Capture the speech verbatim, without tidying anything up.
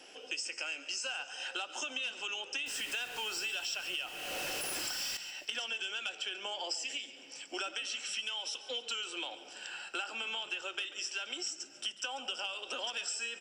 Et c'est quand même bizarre. La première volonté fut d'imposer la charia. Il en est de même actuellement en Syrie, où la Belgique finance honteusement l'armement des rebelles islamistes qui tentent de, de renverser